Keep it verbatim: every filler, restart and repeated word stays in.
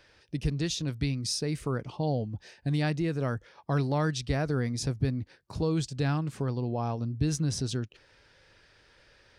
the condition of being safer at home, and the idea that our, our large gatherings have been closed down for a little while and businesses are